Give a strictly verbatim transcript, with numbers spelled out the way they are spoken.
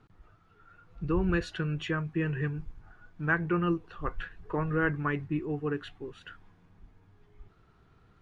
Though Meston championed him, MacDonald thought Conrad might be overexposed.